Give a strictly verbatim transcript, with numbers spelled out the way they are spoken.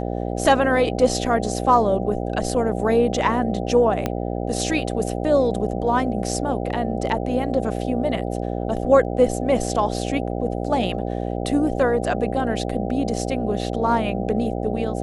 Seven or eight discharges followed with a sort of rage and joy. The street was filled with blinding smoke, and at the end of a few minutes, athwart this mist all streaked with flame, two-thirds of the gunners could be distinguished lying beneath the wheels